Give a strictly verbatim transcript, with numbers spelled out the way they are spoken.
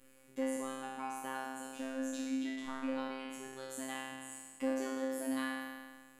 Just one across thousands of shows to reach a target audience with Libsyn ads. Go to Libsyn ads.